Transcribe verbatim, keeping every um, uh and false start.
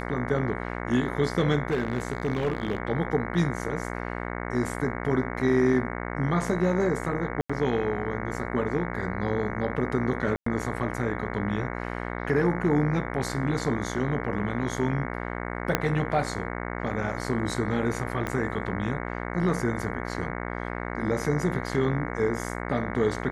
planteando. Y justamente en este tenor lo tomo con pinzas, este, porque más allá de estar de acuerdo o en desacuerdo, que no, no pretendo caer en esa falsa dicotomía, creo que una posible solución, o por lo menos un pequeño paso para solucionar esa falsa dicotomía, es la ciencia ficción. La ciencia ficción es tanto espectacular